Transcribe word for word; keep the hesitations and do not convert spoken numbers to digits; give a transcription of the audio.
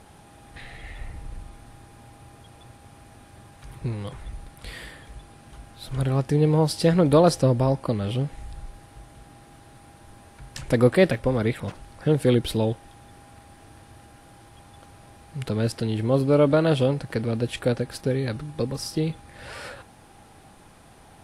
No. Som relatívne mohol stiahnuť dole z toho balkóna, že? Tak okej, okay, tak poďme rýchlo. Hen Philips low. To mesto nič moc dorobené, že? Také dva déčkové textúry a blbosti.